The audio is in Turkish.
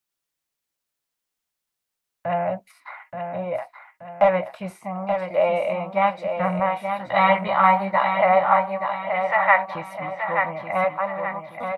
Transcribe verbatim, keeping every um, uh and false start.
Evet, eee, evet, kesinlikle, eee, gerçekten eğer bir ailede eğer bir ailede herkes mutlu oluyor. Eğer anne